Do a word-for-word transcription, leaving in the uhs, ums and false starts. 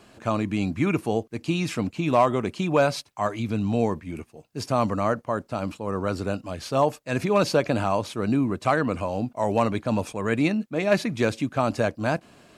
County being beautiful, the Keys from Key Largo to Key West are even more beautiful. This is Tom Bernard, part-time Florida resident myself. And if you want a second house or a new retirement home or want to become a Floridian, may I suggest you contact Matt